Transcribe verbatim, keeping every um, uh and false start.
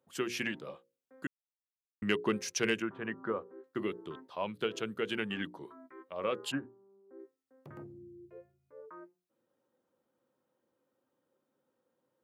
소실이다. 그 몇 권 추천해 줄 테니까 그것도 다음 달 전까지는 읽고. 알았지?